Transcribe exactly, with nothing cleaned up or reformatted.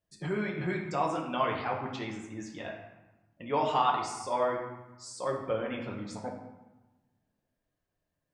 Who, who doesn't know how good Jesus is yet? And your heart is so, so burning for him. It's like,